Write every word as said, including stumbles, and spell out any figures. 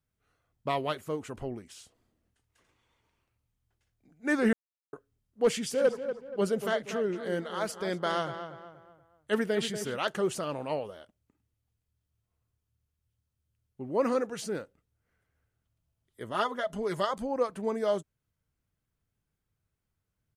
by white folks or police. Neither here. What she said was in fact true, and I stand by everything she said. I co-sign on all that. With one hundred percent. If I got pulled, if I pulled up to one of y'all's,